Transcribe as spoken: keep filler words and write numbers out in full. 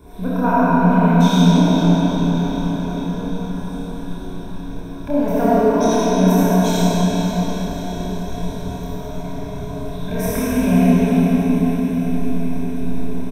Выкладывание начинок. Пол столовой ложки достаточно. Раскрепляем.